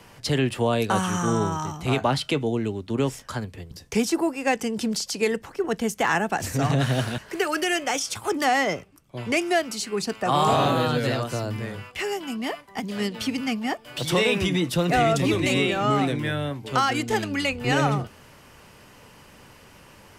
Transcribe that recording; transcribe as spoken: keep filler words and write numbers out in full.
자체를 좋아해가지고 아, 되게 아. 맛있게 먹으려고 노력하는 편이에요. 돼지고기 같은 김치찌개를 포기 못했을 때 알아봤어. 근데 오늘은 날씨 좋은 날 어. 냉면 드시고 오셨다고. 아, 네, 네, 약간 네. 평양냉면? 아니면 비빔냉면? 아, 저는 비빔, 저는 어, 비빔냉면. 물냉면. 아, 유타는 물냉면. 네.